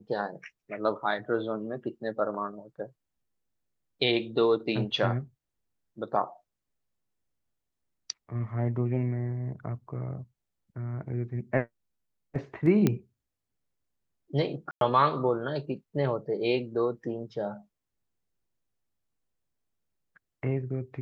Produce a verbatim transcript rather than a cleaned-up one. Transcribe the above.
क्या है, मतलब हाइड्रोजन में कितने परमाणु होते हैं? एक, दो, तीन, अच्छा चार, बताओ। हाइड्रोजन में आपका एस थ्री। नहीं, क्रमांक बोलना है, कितने होते हैं? एक, दो, तीन, चार। एक दो तीन